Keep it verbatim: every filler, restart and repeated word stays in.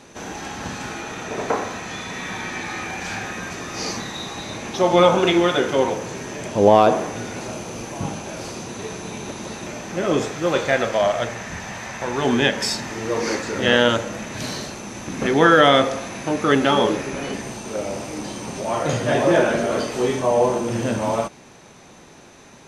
So well, how many were there total? A lot. Yeah, it was really kind of a, a, a real mix. A real mix. Yeah. yeah. They were uh, hunkering down. Uh, water.